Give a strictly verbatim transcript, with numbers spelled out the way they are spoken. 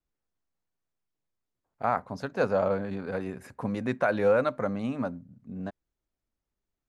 Ah, com certeza. A- a- a- Comida italiana pra mim, mas, né,